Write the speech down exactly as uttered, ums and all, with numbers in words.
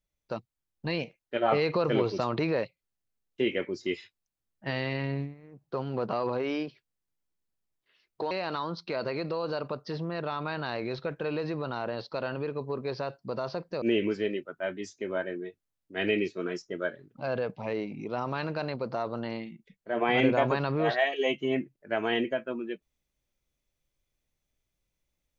तो नहीं, चलो आप, एक और चलो पूछता हूँ, पूछो। ठीक है। ठीक है, पूछिए। ए, तुम बताओ भाई, कौन अनाउंस किया था कि दो हज़ार पच्चीस में रामायण आएगी, उसका ट्रिलॉजी बना रहे हैं उसका रणबीर कपूर के साथ, बता सकते हो? नहीं, मुझे नहीं पता अभी इसके बारे में। मैंने नहीं सुना इसके बारे में। अरे भाई, रामायण का नहीं पता आपने? अरे रामायण का तो रामायण अभी पता उस है, लेकिन रामायण का तो मुझे